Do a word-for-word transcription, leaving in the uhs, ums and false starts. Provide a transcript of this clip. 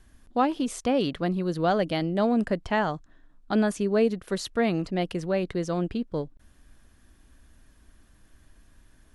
Why he stayed when he was well again no one could tell, unless he waited for spring to make his way to his own people.